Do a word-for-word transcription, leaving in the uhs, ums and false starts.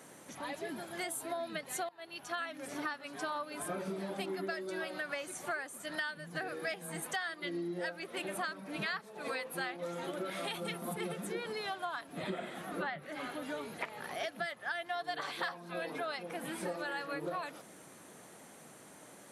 this moment so many times and having to always think about doing the race first, and now that the race is done and everything is happening afterwards, I, it's, it's really a lot. But, but I know that I have to enjoy it because this is what I work hard for.